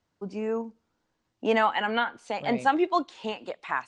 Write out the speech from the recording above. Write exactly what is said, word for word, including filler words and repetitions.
you, you know, and I'm not saying, right. and some people can't get past